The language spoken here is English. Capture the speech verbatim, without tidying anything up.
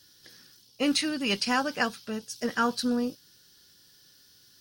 into the Italic alphabets and ultimately